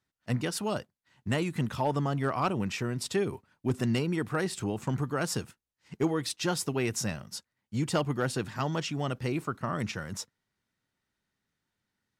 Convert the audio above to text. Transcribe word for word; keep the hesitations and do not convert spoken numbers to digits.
And guess what? Now you can call them on your auto insurance too with the Name Your Price tool from Progressive. It works just the way it sounds. You tell Progressive how much you want to pay for car insurance,